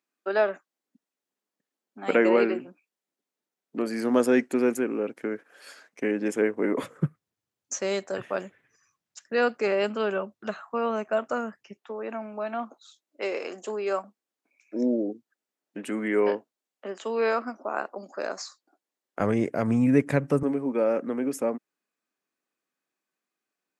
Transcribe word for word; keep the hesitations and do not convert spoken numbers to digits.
Celular. Nadie Pero cree que igual sí. nos hizo más adictos al celular que, que belleza de juego. Sí, tal cual. Creo que dentro de lo- los juegos de cartas que estuvieron buenos, eh, el Yu-Gi-Oh! Uh, el Yu-Gi-Oh! El Yu-Gi-Oh! Es un jua- un juegazo. A mí, a mí de cartas no me jugaba, no me gustaba.